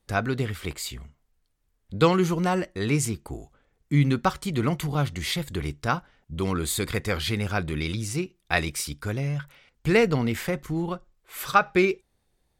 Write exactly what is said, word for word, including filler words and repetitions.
Table des réflexions. Dans le journal Les Échos, une partie de l'entourage du chef de l'État, dont le secrétaire général de l'Élysée, Alexis Kohler, plaide en effet pour « frapper